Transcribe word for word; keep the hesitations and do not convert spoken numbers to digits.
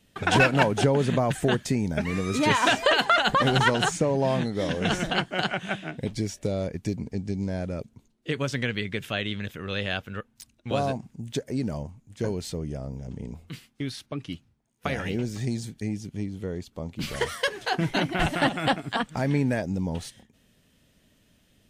Joe, no, Joe was about fourteen. I mean, it was yeah. just it was so long ago. It, was, it just uh, it didn't it didn't add up. It wasn't going to be a good fight, even if it really happened. Was well, it? you know, Joe was so young. I mean, he was spunky, fiery. Yeah, he was. He's he's he's very spunky guy. I mean that in the most